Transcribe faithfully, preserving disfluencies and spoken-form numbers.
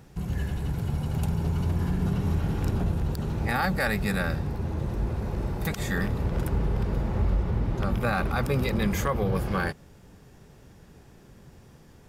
And I've got to get a picture of that. I've been getting in trouble with my